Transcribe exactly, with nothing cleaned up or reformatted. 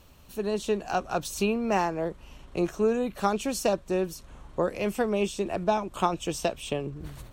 definition of obscene matter included contraceptives or information about contraception.